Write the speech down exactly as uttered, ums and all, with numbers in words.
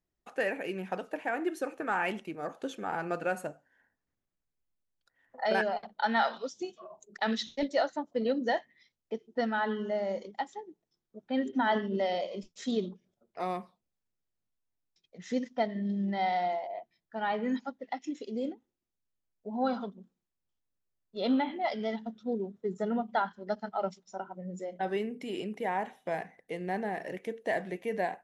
رحت يعني حديقة الحيوان دي، بس رحت مع عيلتي، ما رحتش مع المدرسة. ف... ايوه. انا بصي، انا مشكلتي اصلا في اليوم ده كانت مع ال- الاسد، وكانت مع ال- الفيل. اه. الفيل كان آه، كانوا عايزين نحط الاكل في ايدينا وهو ياخده، يا اما احنا اللي نحطه له في الزلومه بتاعته. ده كان قرف بصراحه بالنسبه لي. طب انتي انتي عارفة ان انا ركبت قبل كده